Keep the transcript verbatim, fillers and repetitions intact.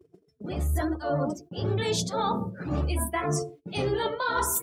with some old English talk. Who is that in the mask?